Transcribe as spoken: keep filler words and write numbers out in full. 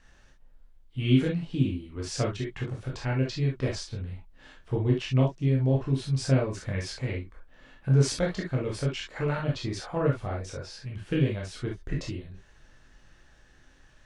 Even he was subject to the fatality of destiny, from which not the immortals themselves can escape, and the spectacle of such calamities horrifies us in filling us with pity.